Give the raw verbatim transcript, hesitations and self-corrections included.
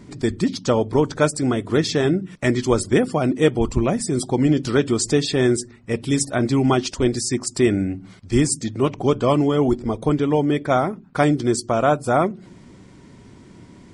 the digital broadcasting migration, and it was therefore unable to license community radio stations at least until March twenty sixteen. This did not go down well with Makonde lawmaker Kindness Paradza,